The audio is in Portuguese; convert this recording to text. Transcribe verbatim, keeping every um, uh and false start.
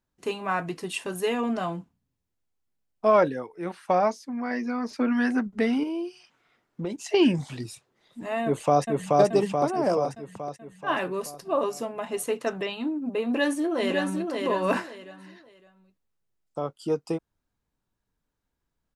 Tem o hábito de fazer ou não? Olha, eu faço, mas é uma sobremesa bem bem simples. É, Eu faço eu faço eu brigadeiro de faço eu panela. faço eu faço eu Ah, faço é eu faço eu gostoso, faço uma receita bem, bem brasileira, muito brasileira, boa. brasileira. Só que eu tenho